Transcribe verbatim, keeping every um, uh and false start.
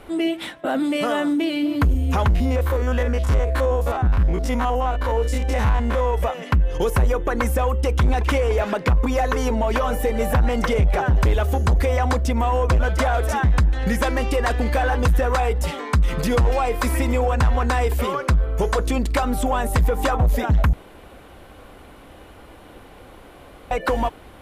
Bambi, Bambi. I'm here for you, let me take over. Mutima wako uchite handover. Osa yopaniza utekinga keya. Magapu ya limo yonse nizamenjeka. Bila fubuke ya mutima obi no doubt. Nizamenkena kunkala Mister Right. Dio wife isini wana monaifi. Opportunity comes once if you're fiabufi. I come up